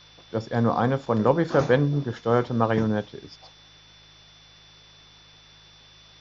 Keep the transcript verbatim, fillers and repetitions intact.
dass er nur eine von Lobbyverbänden gesteuerte Marionette ist.